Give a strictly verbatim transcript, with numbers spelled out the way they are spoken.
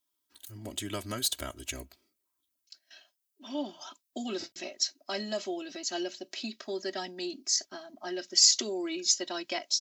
And what do you love most about the job? Oh, all of it. I love all of it. I love the people that I meet. Um, I love the stories that I get